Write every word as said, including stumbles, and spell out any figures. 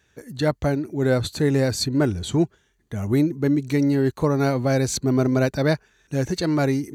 ጃፓን ወደ አውስትራሊያ ሲመለሱ ዳርዊን በሚገኘው የኮሮና ቫይረስ መመርመሪያ ጣቢያ ለተጨማሪ